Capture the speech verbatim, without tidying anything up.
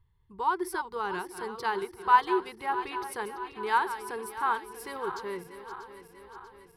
बौद्धसभ द्वारा सञ्चालित पाली विद्यापीठ सन न्यास संस्थान सेहो छै।